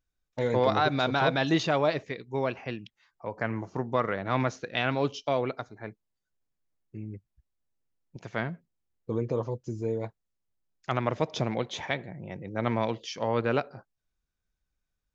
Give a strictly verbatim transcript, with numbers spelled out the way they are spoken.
ايوه انت هو ما آه، ما جبتش ما الخط. ماليش واقف جوه الحلم. هو كان المفروض بره، يعني هو مست... يعني انا ما قلتش اه ولا في الحلم. مم. انت فاهم؟ طب انت رفضت ازاي بقى؟ انا ما رفضتش، انا ما قلتش حاجه، يعني ان انا ما قلتش اه ده لا.